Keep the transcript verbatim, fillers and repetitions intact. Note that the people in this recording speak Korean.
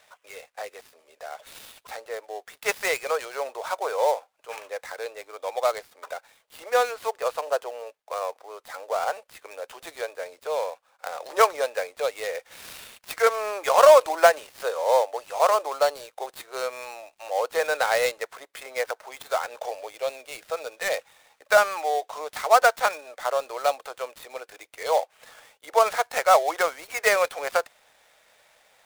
예, 알겠습니다. 자, 이제 뭐 비티에스 얘기는 요 정도 하고요. 좀 이제 다른 얘기로 넘어가겠습니다. 김현숙 여성가족부 장관, 지금 조직위원장이죠. 아, 운영위원장이죠. 예. 지금 여러 논란이 있어요. 뭐 여러 논란이 있고 지금 어제는 아예 이제 브리핑에서 보이지도 않고 뭐 이런 게 있었는데 일단 뭐 그 자화자찬 발언 논란부터 좀 질문을 드릴게요. 이번 사태가 오히려 위기 대응을 통해서